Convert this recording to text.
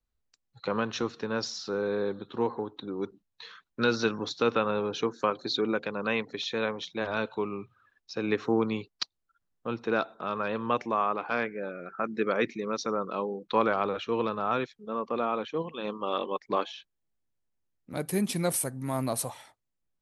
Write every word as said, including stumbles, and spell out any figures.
كمان شفت ناس آه، بتروح وت- وتنزل بوستات، انا بشوفها على الفيس، يقول لك انا نايم في الشارع مش لاقي اكل، سلفوني. قلت لا، انا اما اطلع على حاجه حد باعت لي مثلا، او طالع على شغل انا عارف ان انا طالع على شغل، يا اما ما اطلعش. ما تهنش نفسك بمعنى اصح.